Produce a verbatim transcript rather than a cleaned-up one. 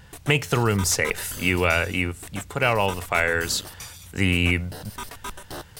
make the room safe. You uh, you've you've put out all the fires. The